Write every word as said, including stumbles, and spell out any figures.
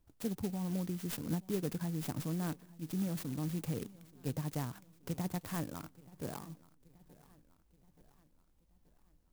这个曝光的目的是什么？那第二个就开始想说，那你今天有什么东西可以给大家给大家看啦？对啊。